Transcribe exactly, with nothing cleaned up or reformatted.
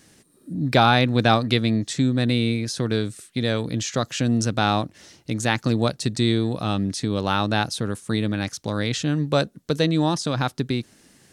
guide without giving too many sort of, you know, instructions about exactly what to do um, to allow that sort of freedom and exploration. But but then you also have to be